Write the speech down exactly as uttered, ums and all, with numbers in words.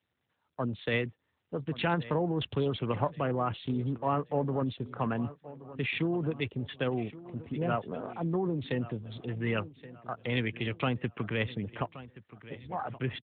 unsaid. There's the chance for all those players who were hurt by last season, or, or the ones who've come in, to show that they can still compete. Yeah. That. I know the incentive is, is there anyway, because you're trying to progress in the cup. What a boost